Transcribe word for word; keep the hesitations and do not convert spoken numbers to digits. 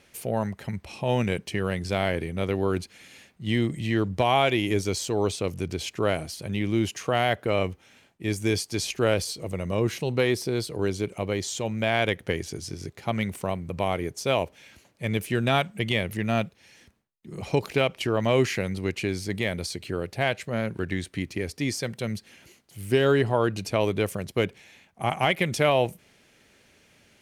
form component to your anxiety. In other words, you your body is a source of the distress, and you lose track of, is this distress of an emotional basis or is it of a somatic basis? Is it coming from the body itself? And if you're not, again, if you're not hooked up to your emotions, which is, again, a secure attachment, reduced P T S D symptoms, it's very hard to tell the difference. But I, I can tell